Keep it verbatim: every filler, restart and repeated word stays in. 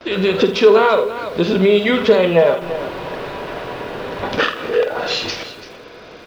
To, to chill out. This is me and you time now. Yeah, shit.